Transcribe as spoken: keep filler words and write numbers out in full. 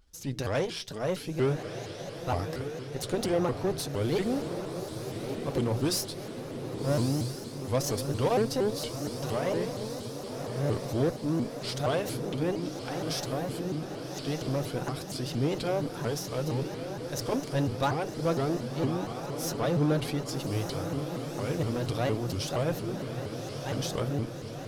Die dreistreifige Barke. Jetzt könnt ihr mal kurz überlegen, ob ihr noch wisst, ähm, was das bedeutet. Drei äh, roten Streifen drin. Ein Streifen steht immer für achtzig Meter. Heißt also, es kommt ein Bahnübergang in zweihundertvierzig Meter. Weil wir haben ja drei rote Streifen. Ein Streifen